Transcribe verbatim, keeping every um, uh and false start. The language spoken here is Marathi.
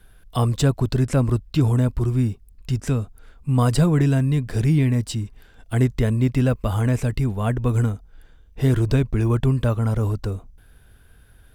आमच्या कुत्रीचा मृत्यू होण्यापूर्वी तिचं माझ्या वडिलांनी घरी येण्याची आणि त्यांनी तिला पाहण्यासाठी वाट बघणं हे हृदय पिळवटून टाकणारं होतं.